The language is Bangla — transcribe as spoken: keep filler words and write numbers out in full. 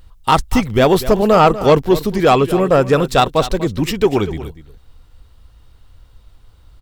আর্থিক ব্যবস্থাপনা আর কর প্রস্তুতির আলোচনাটা যেন চারপাশটাকে দূষিত করে দিল।